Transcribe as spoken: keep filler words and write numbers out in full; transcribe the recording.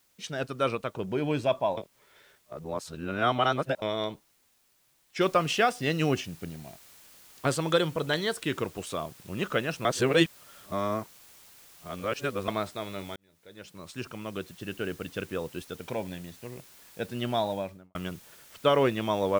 Это даже такой боевой запал. Что там сейчас, я не очень понимаю. А если мы говорим про донецкие корпуса, у них, конечно, а, значит, это самый основной момент. Конечно, слишком много этой территории претерпело, то есть это кровное месть уже. Это немаловажный момент. Второй немаловажный